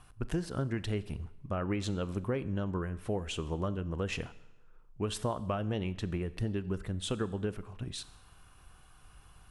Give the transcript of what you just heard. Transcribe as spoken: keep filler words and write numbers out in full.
But this undertaking, by reason of the great number and force of the London militia, was thought by many to be attended with considerable difficulties.